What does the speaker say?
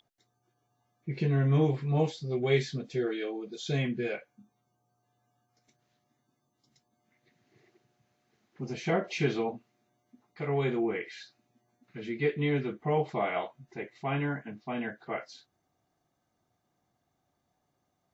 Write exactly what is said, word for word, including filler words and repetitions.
You can remove most of the waste material with the same bit. With a sharp chisel, cut away the waste. As you get near the profile, take finer and finer cuts.